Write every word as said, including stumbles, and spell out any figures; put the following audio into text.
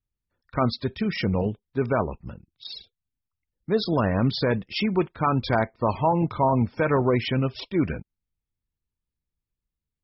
Constitutional developments. Miz Lam said she would contact the Hong Kong Federation of Students